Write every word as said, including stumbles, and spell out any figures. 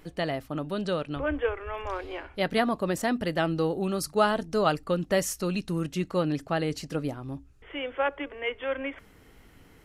al telefono. Buongiorno. Buongiorno Monia. E apriamo come sempre dando uno sguardo al contesto liturgico nel quale ci troviamo. Sì, infatti nei giorni